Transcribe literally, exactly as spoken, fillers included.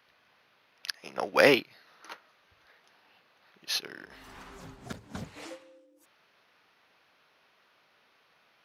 Ain't no way. Yes, sir.